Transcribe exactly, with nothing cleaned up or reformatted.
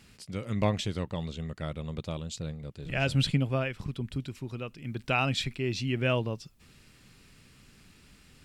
De, een bank zit ook anders in elkaar dan een betaalinstelling. Dat is ja, het is misschien nog wel even goed om toe te voegen dat in betalingsverkeer zie je wel dat